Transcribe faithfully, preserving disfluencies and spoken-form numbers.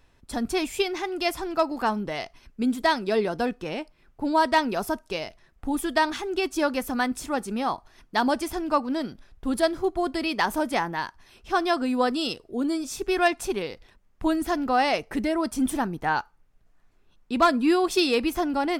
전체 오십일 개 선거구 가운데 민주당 열여덟 개, 공화당 여섯 개, 보수당 한 개 지역에서만 치러지며 나머지 선거구는 도전 후보들이 나서지 않아 현역 의원이 오는 십일월 칠일 본선거에 그대로 진출합니다. 이번 뉴욕시 예비선거는